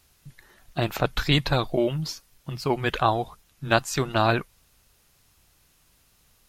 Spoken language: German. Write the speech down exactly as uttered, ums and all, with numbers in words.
Ein Vertreter Roms und somit auch "national